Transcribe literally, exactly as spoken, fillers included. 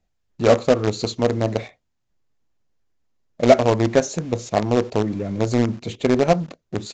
دي اكتر استثمار ناجح. لا هو بيكسب بس على المدى الطويل، يعني لازم تشتري ذهب